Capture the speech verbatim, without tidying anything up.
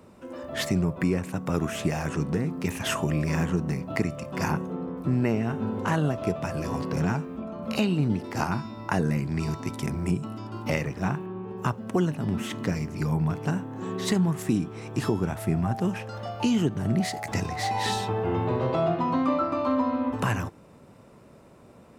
στην οποία θα παρουσιάζονται και θα σχολιάζονται κριτικά νέα αλλά και παλαιότερα, ελληνικά αλλά ενίοτε και μη, έργα από όλα τα μουσικά ιδιώματα σε μορφή ηχογραφήματος ή ζωντανής εκτέλεσης.